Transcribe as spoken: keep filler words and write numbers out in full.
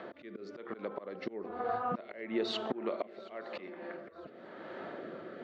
کې د زده کړې لپاره جوړ د آیډیا سکول اف آرټ کې